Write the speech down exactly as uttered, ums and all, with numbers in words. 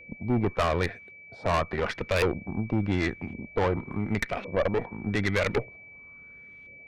digitaalisaatiosta tai digitoim... mikä tahansa verbi, digiverbi.